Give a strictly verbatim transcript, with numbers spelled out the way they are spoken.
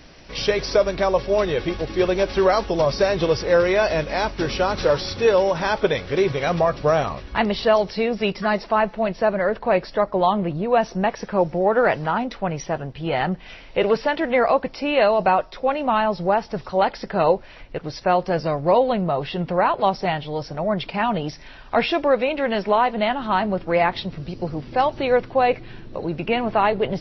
Shakes Southern California. People feeling it throughout the Los Angeles area, and aftershocks are still happening. Good evening. I'm Mark Brown. I'm Michelle Tuzzi. Tonight's five point seven earthquake struck along the U S Mexico border at nine twenty-seven p m It was centered near Ocotillo, about twenty miles west of Calexico. It was felt as a rolling motion throughout Los Angeles and Orange counties. Our Shubha Ravindran is live in Anaheim with reaction from people who felt the earthquake, but we begin with eyewitness